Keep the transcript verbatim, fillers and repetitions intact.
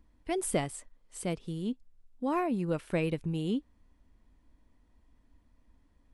"Princess," said he, "why are you afraid of me?"